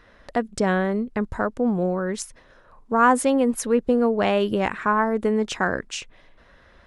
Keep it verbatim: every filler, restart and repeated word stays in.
of dun and purple moors, rising and sweeping away yet higher than the church.